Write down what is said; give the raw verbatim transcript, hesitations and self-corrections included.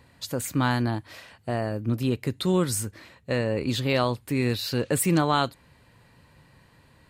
esta semana, uh, no dia catorze, uh, Israel ter assinalado